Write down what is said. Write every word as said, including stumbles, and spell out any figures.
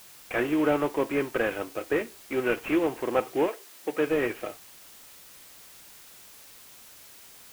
Cal lliurar una còpia impresa en paper i un arxiu en format Word o P D F.